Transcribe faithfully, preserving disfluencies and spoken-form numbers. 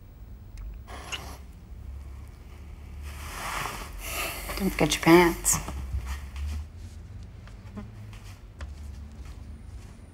Don't forget your pants.